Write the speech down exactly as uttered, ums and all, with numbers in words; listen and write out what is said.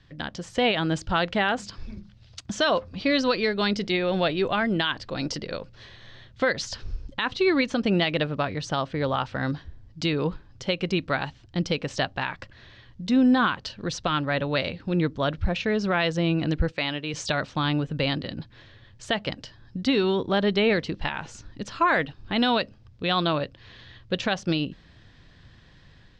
not to say on this podcast. So here's what you're going to do and what you are not going to do. First, after you read something negative about yourself or your law firm, do take a deep breath and take a step back. Do not respond right away when your blood pressure is rising and the profanities start flying with abandon. Second, do let a day or two pass. It's hard. I know it. We all know it. But trust me,